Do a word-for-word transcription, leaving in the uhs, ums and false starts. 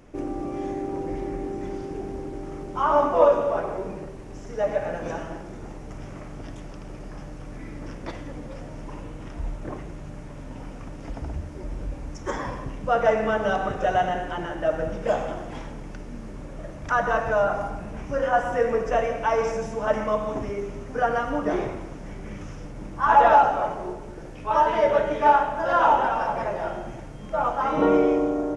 Ampun, Pak Agung. Silakan anak-anak. Bagaimana perjalanan Ananda bertiga? Adakah berhasil mencari air susu harimau putih beranak muda? Ada, Pak Agung. Partai bertiga telah mendapatkannya. Tapi